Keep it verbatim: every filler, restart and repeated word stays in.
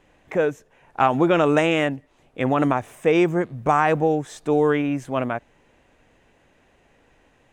because um, we're going to land in one of my favorite Bible stories, one of my